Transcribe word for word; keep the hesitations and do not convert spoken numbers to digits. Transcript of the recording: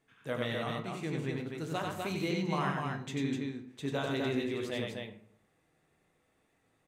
There may not be human beings, but does that feed in, Martin, to, to that idea that you were saying?